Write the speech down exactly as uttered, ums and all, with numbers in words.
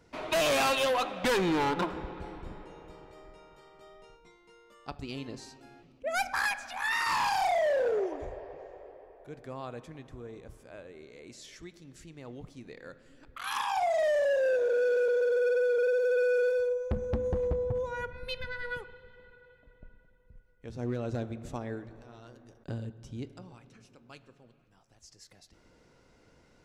Up the anus. Good God, I turned into a, a, a, a shrieking female Wookiee there. Yes, I realize I've been fired. Uh, uh, do you, oh, I touched the microphone with my mouth. That's disgusting.